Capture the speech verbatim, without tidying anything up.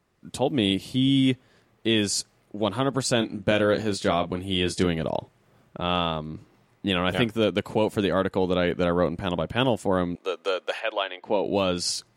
told me he is one hundred percent better at his job when he is doing it all. Um, you know, and I yeah. think the, the quote for the article that I that I wrote in Panel by Panel for him, the, the, the headlining quote was,